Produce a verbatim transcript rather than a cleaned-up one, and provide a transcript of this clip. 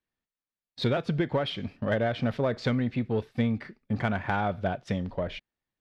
So that's a big question, right, Ash? And I feel like so many people think and kind of have that same question.